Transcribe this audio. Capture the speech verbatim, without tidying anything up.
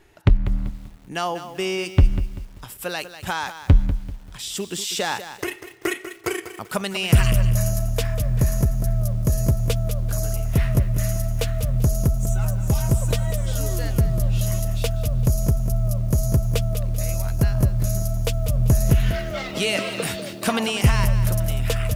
No big, I feel like Pac. I shoot a shot. I'm coming in hot. Yeah, coming in hot.